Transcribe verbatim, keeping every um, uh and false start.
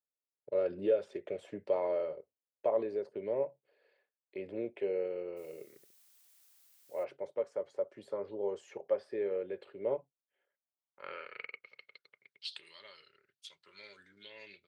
Voilà, l'I A, c'est conçu par, heu, par les êtres humains et donc heu, voilà, je pense pas que ça ça puisse un jour, heu, surpasser, heu, l'être humain. Heu, parce que voilà, heu, tout simplement l'humain ne